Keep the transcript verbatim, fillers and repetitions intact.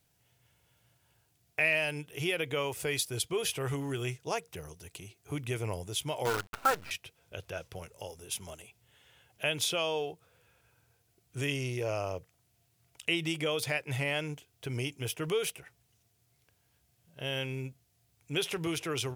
And he had to go face this booster who really liked Daryl Dickey, who'd given all this money, or pledged at that point all this money. And so the uh, A D goes hat in hand to meet Mister Booster. And Mister Booster is a